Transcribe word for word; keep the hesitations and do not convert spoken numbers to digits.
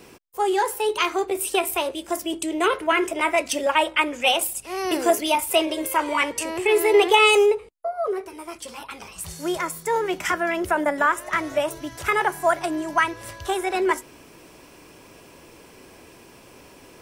For your sake, I hope it's hearsay, because we do not want another July unrest mm. because we are sending someone to mm-hmm. prison again. Oh, not another July unrest. We are still recovering from the last unrest. We cannot afford a new one. K Z N must